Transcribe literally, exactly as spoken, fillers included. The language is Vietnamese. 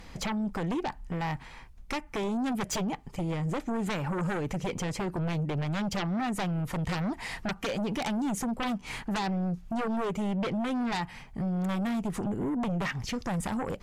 Trong clip ạ, là các cái nhân vật chính thì rất vui vẻ hồ hởi thực hiện trò chơi của mình để mà nhanh chóng giành phần thắng, mặc kệ những cái ánh nhìn xung quanh. Và nhiều người thì biện minh là ngày nay thì phụ nữ bình đẳng trước toàn xã hội.